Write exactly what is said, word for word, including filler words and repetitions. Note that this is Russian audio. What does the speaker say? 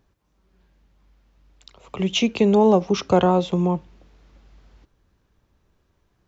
включи кино ловушка разума